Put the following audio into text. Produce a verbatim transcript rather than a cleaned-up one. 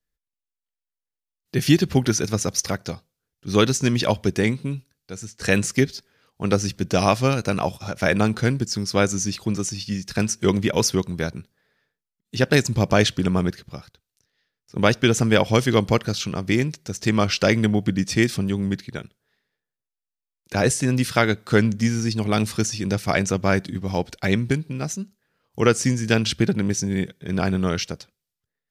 Der vierte Punkt ist etwas abstrakter. Du solltest nämlich auch bedenken, dass es Trends gibt und dass sich Bedarfe dann auch verändern können, beziehungsweise sich grundsätzlich die Trends irgendwie auswirken werden. Ich habe da jetzt ein paar Beispiele mal mitgebracht. Zum Beispiel, das haben wir auch häufiger im Podcast schon erwähnt, das Thema steigende Mobilität von jungen Mitgliedern. Da ist dann die Frage, können diese sich noch langfristig in der Vereinsarbeit überhaupt einbinden lassen? Oder ziehen sie dann später demnächst in eine neue Stadt?